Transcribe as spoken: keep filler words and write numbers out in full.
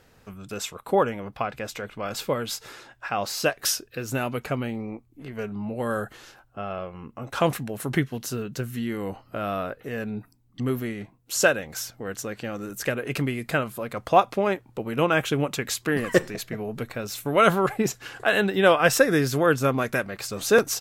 of this recording of a podcast directed by, as far as how sex is now becoming even more um, uncomfortable for people to, to view uh, in movie settings, where it's like, you know, it's got to, it can be kind of like a plot point, but we don't actually want to experience with these people because for whatever reason, and you know, I say these words and I'm like, that makes no sense.